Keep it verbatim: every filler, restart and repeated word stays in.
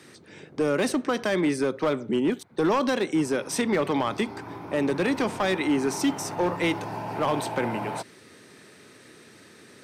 The resupply time is uh, twelve minutes, the loader is uh, semi-automatic, and the rate of fire is uh, six or eight rounds per minute.